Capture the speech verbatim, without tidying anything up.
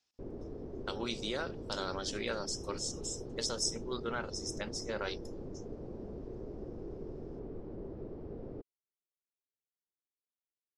Avui dia, per a la majoria dels corsos, és el símbol d'una resistència heroica.